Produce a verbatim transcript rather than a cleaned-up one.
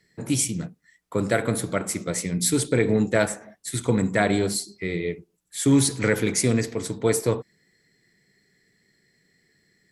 importantísima contar con su participación, sus preguntas, sus comentarios, eh, sus reflexiones, por supuesto.